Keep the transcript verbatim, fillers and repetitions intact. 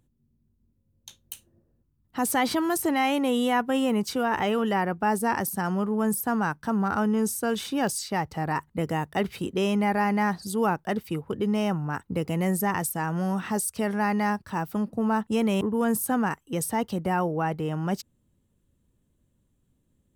Hasashen masana yanayi ya bayyana cewa a yau Laraba za a samu ruwan sama kan ma'aunin Celsius sha tara daga karfe ɗaya na rana zuwa karfe hudu na yamma. Daga nan za a samu hasken rana kafin kuma yanayin ruwan sama ya sake dawowa da yammaci.